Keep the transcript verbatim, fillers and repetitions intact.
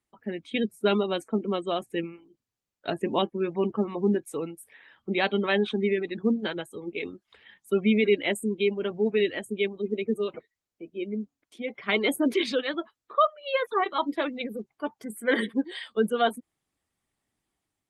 auch keine Tiere zusammen, aber es kommt immer so aus dem aus dem Ort, wo wir wohnen, kommen immer Hunde zu uns. Und die Art und Weise schon, wie wir mit den Hunden anders umgehen. So wie wir denen Essen geben oder wo wir denen Essen geben, wo ich mir denke so: „Wir geben dem Tier kein Essen an den Tisch." Und er so: „Komm, hier ist halb aufm Teller." Und ich denke so: „Gottes Willen." Und so was.